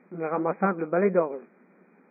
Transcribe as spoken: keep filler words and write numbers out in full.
en ramassant le balai d'orge.